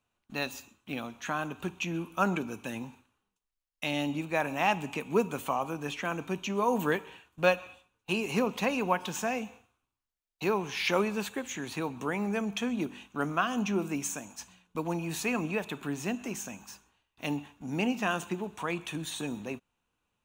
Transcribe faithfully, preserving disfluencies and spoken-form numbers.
that's, you know, trying to put you under the thing, and you've got an advocate with the Father that's trying to put you over it, but he, he'll tell you what to say. He'll show you the scriptures. He'll bring them to you, remind you of these things. But when you see them, you have to present these things. And many times people pray too soon. They